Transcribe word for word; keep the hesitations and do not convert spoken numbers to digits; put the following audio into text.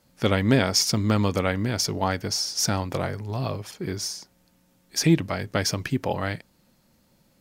that I missed, some memo that I missed of why this sound that I love is is hated by by some people, right?